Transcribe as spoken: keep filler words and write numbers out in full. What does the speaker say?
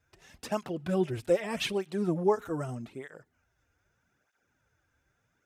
temple builders. They actually do the work around here.